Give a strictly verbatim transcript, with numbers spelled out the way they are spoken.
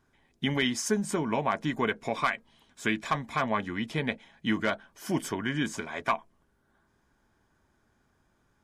因为深受罗马帝国的迫害，所以他们盼望有一天呢，有个复仇的日子来到。